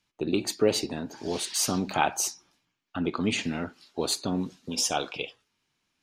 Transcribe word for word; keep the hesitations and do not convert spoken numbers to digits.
The league's president was Sam Katz and the commissioner was Tom Nissalke.